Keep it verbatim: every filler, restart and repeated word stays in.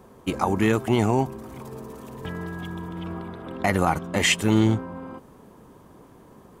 i audioknihu Edward Ashton